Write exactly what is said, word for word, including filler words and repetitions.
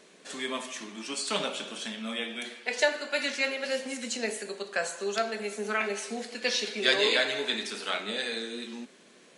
Tu ja mam w ciul dużo stron, za przeproszeniem, no jakby... Ja chciałam tylko powiedzieć, że ja nie będę nic wycinać z tego podcastu, żadnych niecenzuralnych słów, ty też się pilnuj. Ja nie, ja nie mówię niecenzuralnie.